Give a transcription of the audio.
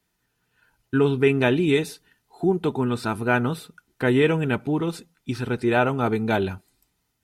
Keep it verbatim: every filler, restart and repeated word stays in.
Los bengalíes, junto con los afganos, cayeron en apuros y se retiraron a Bengala.